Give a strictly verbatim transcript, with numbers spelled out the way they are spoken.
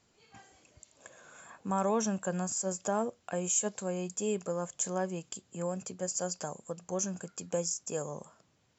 мороженка нас создал а еще твоя идея была в человеке и он тебя создал вот боженька тебя сделала